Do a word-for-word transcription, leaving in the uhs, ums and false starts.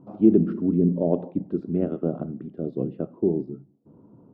Auf jedem Studienort gibt es mehrere Anbieter solcher Kurse.